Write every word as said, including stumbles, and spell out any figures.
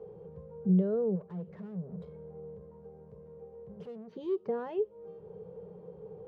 No, I can't. Can he die?